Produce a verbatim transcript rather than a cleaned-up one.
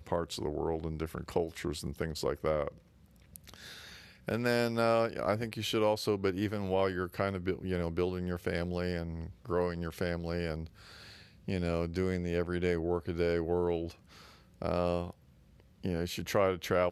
parts of the world and different cultures and things like that. And then uh, I think you should also, but even while you're kind of, you know, building your family and growing your family and, you know, doing the everyday work-a-day world, uh, you know, you should try to travel